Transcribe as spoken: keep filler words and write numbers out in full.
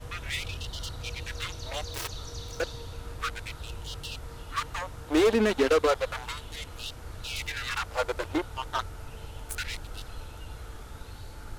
ಮೇಲಿನ ಎಡಭಾಗದಲ್ಲಿ ಎಡಭಾಗದಲ್ಲಿ